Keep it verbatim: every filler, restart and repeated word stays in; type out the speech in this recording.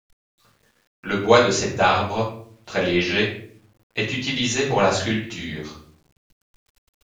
Le bois de cet arbre, très léger, est utilisé pour la sculpture.